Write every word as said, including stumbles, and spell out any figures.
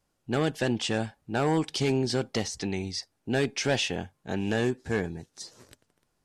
No adventure, no old kings or destinies, no treasure, and no pyramids.